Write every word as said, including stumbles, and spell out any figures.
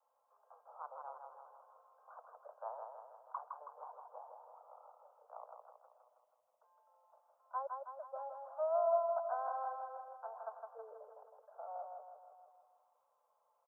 I have to